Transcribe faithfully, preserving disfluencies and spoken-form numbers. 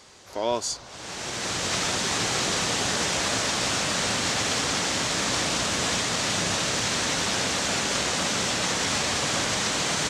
False.